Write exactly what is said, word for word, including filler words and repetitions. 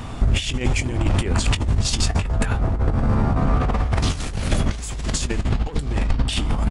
힘의 균형이 깨어지기 시작했다. 속치는 어둠의 기원.